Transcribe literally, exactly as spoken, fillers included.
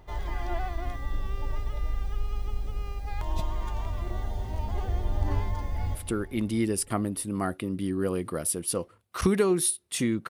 After Indeed has come into the market and be really aggressive. So kudos to